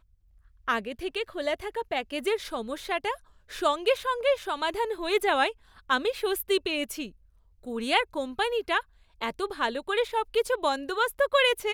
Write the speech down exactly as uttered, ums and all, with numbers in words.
আগে থেকে খোলা থাকা প্যাকেজের সমস্যাটা সঙ্গে সঙ্গেই সমাধান হয়ে যাওয়ায় আমি স্বস্তি পেয়েছি। ক্যুরিয়ার কোম্পানিটা এত ভালো করে সবকিছু বন্দোবস্ত করেছে!